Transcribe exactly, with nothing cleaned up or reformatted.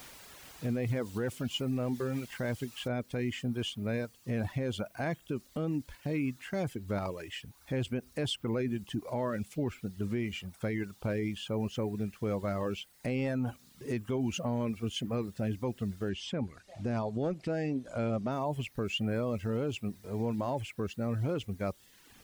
and they have reference a number and a traffic citation, this and that, and has an active unpaid traffic violation, has been escalated to our enforcement division, failure to pay so-and-so within twelve hours, and it goes on with some other things. Both of them are very similar. Now, one thing, uh, my office personnel and her husband, uh, one of my office personnel and her husband got